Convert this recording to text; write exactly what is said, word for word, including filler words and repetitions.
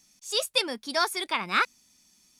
システム起動するからな。